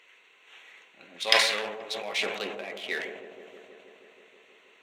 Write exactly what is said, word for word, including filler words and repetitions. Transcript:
And there's also some more show plate back here.